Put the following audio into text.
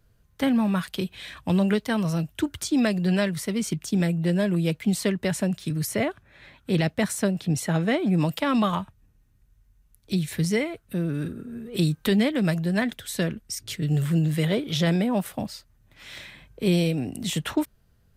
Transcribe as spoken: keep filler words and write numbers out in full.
tellement marqué. En Angleterre, dans un tout petit McDonald's, vous savez, ces petits McDonald's où il n'y a qu'une seule personne qui vous sert, et la personne qui me servait, il lui manquait un bras. Et il faisait, euh, et il tenait le McDonald's tout seul, ce que vous ne verrez jamais en France. Et je trouve